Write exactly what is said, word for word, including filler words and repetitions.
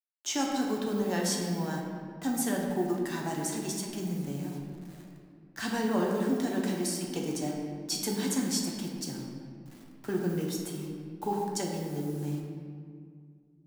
취업하고 돈을 열심히 모아 탐스런 고급 가발을 사기 시작했는데요. 가발로 얼굴 흉터를 가릴 수 있게 되자 짙은 화장을 시작했죠. 붉은 립스틱, 고혹적인 눈매,